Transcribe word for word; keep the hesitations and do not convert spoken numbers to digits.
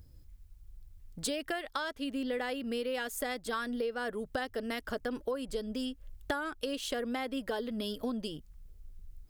जेकर हाथी दी लड़ाई मेरे आस्सै जानलेवा रूपै कन्नै खत्म होई जंदी तां एह् शर्मै दी गल्ल नेईं होंदी।